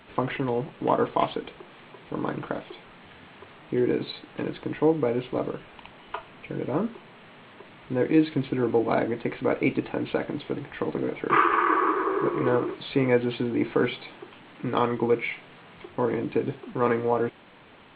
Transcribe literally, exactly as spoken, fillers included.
functional water faucet for Minecraft. Here it is, and it's controlled by this lever. Turn it on, and there is considerable lag. It takes about eight to ten seconds for the control to go through. But, you know, seeing as this is the first non-glitch oriented running water